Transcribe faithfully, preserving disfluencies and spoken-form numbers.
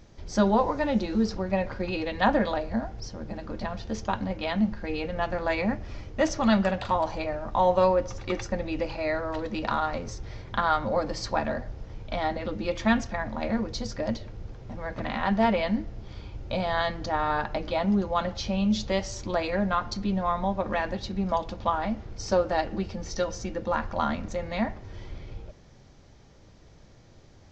So what we're going to do is we're going to create another layer. So we're going to go down to this button again and create another layer. This one I'm going to call hair, although it's it's going to be the hair or the eyes um, or the sweater, and it'll be a transparent layer, which is good. And we're going to add that in. And uh, again, we want to change this layer not to be normal, but rather to be multiply, so that we can still see the black lines in there.